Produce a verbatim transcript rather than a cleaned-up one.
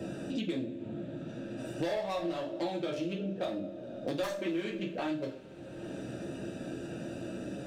Ich bin Vorhaben auch engagieren kann. Und das benötigt einfach